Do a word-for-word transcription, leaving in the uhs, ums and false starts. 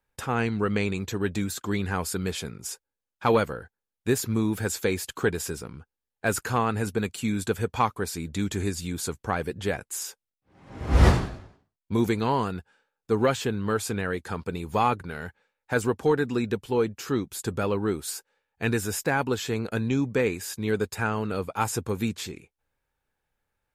time remaining to reduce greenhouse emissions. However, this move has faced criticism, as Khan has been accused of hypocrisy due to his use of private jets. Moving on, the Russian mercenary company Wagner has reportedly deployed troops to Belarus and is establishing a new base near the town of Osipovichi.